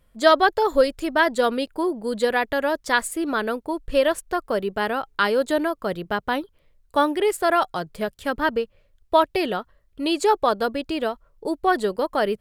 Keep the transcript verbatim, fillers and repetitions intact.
ଜବତ ହୋଇଥିବା ଜମିକୁ ଗୁଜରାଟର ଚାଷୀମାନଙ୍କୁ ଫେରସ୍ତ କରିବାର ଆୟୋଜନ କରିବା ପାଇଁ କଂଗ୍ରେସର ଅଧ୍ୟକ୍ଷ ଭାବେ ପଟେଲ ନିଜ ପଦବୀଟିର ଉପଯୋଗ କରି